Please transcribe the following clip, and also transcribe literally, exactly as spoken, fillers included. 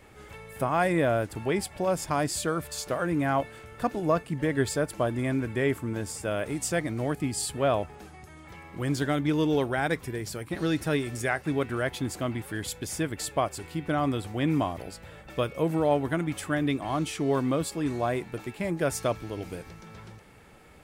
Thigh uh, to waist plus high surfed, starting out. A couple lucky bigger sets by the end of the day from this uh, eight second northeast swell. Winds are going to be a little erratic today, so I can't really tell you exactly what direction it's going to be for your specific spot, so keep an eye on those wind models. But overall, we're going to be trending onshore, mostly light, but they can gust up a little bit.